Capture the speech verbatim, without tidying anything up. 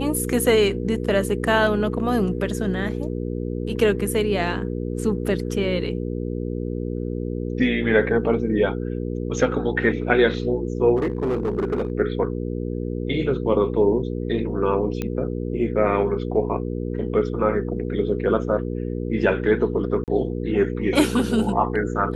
que se disfrace cada uno como de un personaje y creo que sería súper chévere. Sí, mira que me parecería, o sea, como que haría como un sobre con los nombres de las personas y los guardo todos en una bolsita y cada uno escoja un personaje como que lo saque al azar y ya al que le tocó le tocó y empiece como a pensar